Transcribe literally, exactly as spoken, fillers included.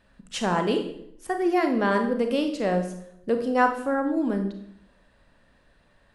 "Charlie," said the young man with the gaiters, looking up for a moment.